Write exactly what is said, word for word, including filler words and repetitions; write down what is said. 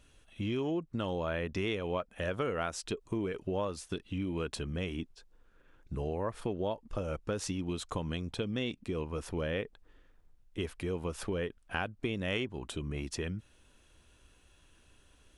You'd no idea whatever as to who it was that you were to meet, nor for what purpose he was coming to meet Gilverthwaite, if Gilverthwaite had been able to meet him.